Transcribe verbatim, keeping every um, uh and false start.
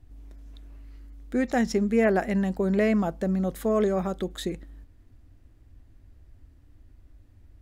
Pyytäisin vielä ennen kuin leimaatte minut foliohatuksi